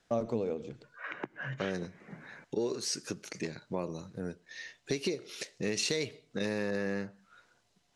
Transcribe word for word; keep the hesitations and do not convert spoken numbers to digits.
Daha kolay olacak. Aynen. O sıkıntılı ya vallahi. Evet. Peki e, şey e,